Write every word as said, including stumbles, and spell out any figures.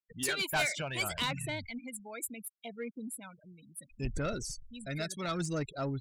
Yep, to be fair, Johnny his Ive. accent and his voice makes everything sound amazing. It does. He's and that's what I was like. I was